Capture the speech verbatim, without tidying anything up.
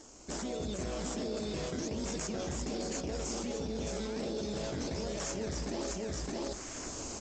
Feeling, feeling, music's not scared. Feeling, feeling, feeling,